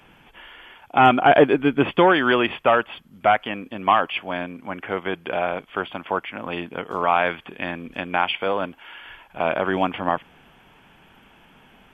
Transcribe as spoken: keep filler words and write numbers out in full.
Um, I, the, the story really starts back in, in March when when COVID uh, first, unfortunately, arrived in, in Nashville, and uh, everyone from our